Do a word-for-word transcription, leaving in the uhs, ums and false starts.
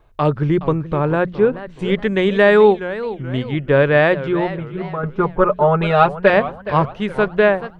अगली पंगताला च सीट नहीं लैओ। मिगी डर है जे ओह् मिगी मंच उप्पर औने आस्तै आखी सकदा है।